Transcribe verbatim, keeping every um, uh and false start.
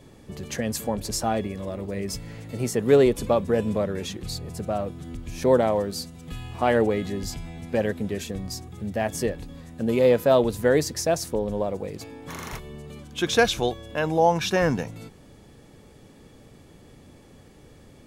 to transform society in a lot of ways. And he said, really, it's about bread and butter issues. It's about short hours, higher wages, better conditions, and that's it. And the A F L was very successful in a lot of ways. Successful and long-standing.